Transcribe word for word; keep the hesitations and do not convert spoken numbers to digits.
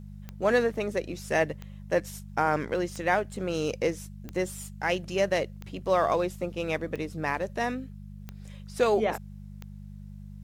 One of the things that you said that's um, really stood out to me is this idea that people are always thinking everybody's mad at them. So yeah.